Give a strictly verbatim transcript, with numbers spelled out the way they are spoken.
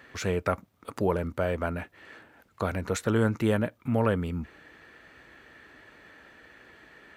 useita puolen päivän kahdentoista lyöntien molemmin.